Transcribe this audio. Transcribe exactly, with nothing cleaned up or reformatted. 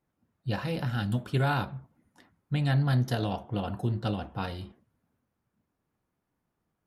อย่าให้อาหารนกพิราบ ไม่งั้นมันจะหลอกหลอนคุณตลอดไป